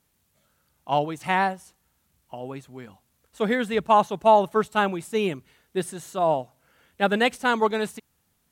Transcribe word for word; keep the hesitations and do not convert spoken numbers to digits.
Always has, always will. So here's the Apostle Paul, the first time we see him. This is Saul. Now the next time we're going to see